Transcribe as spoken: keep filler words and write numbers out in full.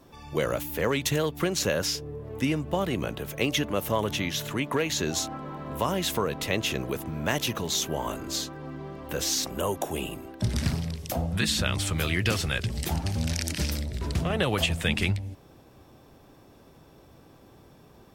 where a fairy tale princess, the embodiment of ancient mythology's three graces, vies for attention with magical swans, the Snow Queen. This sounds familiar, doesn't it? I know what you're thinking.